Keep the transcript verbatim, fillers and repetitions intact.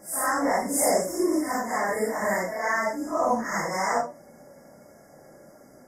สามแบบพิเศษที่มีคำถามหรืออะไรก็ได้ที่พระองค์อ่านแล้ว